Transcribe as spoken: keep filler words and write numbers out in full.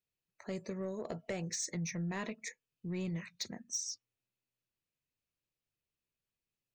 played the role of Banks in dramatic reenactments.